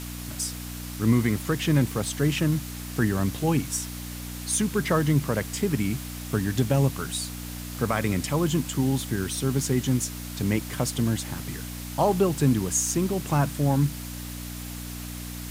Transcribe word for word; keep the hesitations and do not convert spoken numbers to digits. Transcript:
removing friction and frustration for your employees, supercharging productivity for your developers, providing intelligent tools for your service agents to make customers happier, all built into a single platform